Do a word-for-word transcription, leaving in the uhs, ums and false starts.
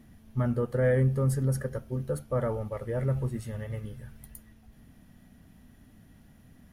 Mandó traer entonces las catapultas para bombardear la posición enemiga.